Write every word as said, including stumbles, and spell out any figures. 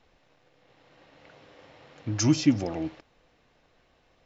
джуси ворлд